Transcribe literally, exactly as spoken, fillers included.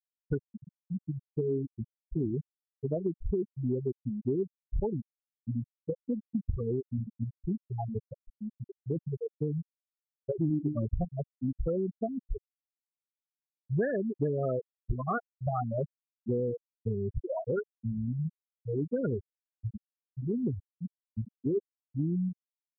So that is to be able to live holy, be expected to pray and increase God with this is the thing that we are taught to pray and fast. Then they are brought by us with the water and there we go. Then the which we